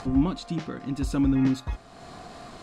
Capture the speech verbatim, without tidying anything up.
much deeper into some of the most